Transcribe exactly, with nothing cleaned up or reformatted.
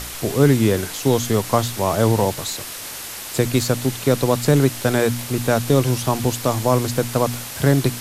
kun öljyjen suosio kasvaa Euroopassa. Tsekissä tutkijat ovat selvittäneet, mitä teollisuushampusta valmistettavat trendikkäät